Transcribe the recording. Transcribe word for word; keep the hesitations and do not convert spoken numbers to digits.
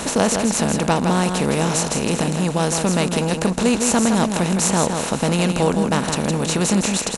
was less concerned about my curiosity than he was for making a complete summing up for himself of any important matter in which he was interested.